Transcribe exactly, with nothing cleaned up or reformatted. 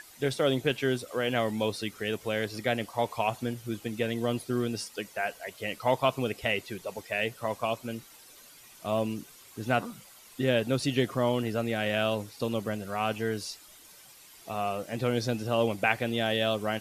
their starting pitchers right now are mostly creative players. There's a guy named Carl Kaufman who's been getting runs through in this like that. I can't. Carl Kaufman with a K too, double K. Carl Kaufman. Um, there's not. Yeah, no C J Cron. He's on the I L. Still no Brendan Rodgers. Uh, Antonio Santatello went back on the I L. Ryan